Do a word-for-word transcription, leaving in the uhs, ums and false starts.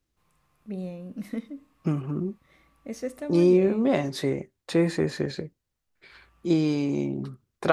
Bien. Ujú. Eso está muy Y bien. bien, sí, sí, sí, sí, sí. Y